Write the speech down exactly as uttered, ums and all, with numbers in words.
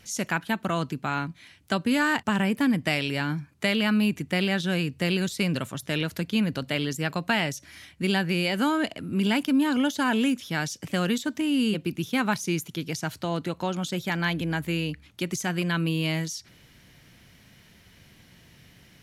σε κάποια πρότυπα, τα οποία παρά ήταν τέλεια. Τέλεια μύτη, τέλεια ζωή, τέλειο σύντροφος, τέλειο αυτοκίνητο, τέλειες διακοπές. Δηλαδή, εδώ μιλάει και μια γλώσσα αλήθειας. Θεωρείς ότι η επιτυχία βασίστηκε και σε αυτό, ότι ο κόσμος έχει ανάγκη να δει και τις αδυναμίες?